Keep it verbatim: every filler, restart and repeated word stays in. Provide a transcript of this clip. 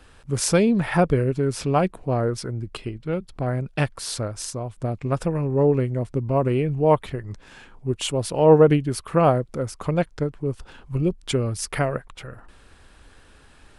The same habit is likewise indicated by an excess of that lateral rolling of the body in walking, which was already described as connected with voluptuous character.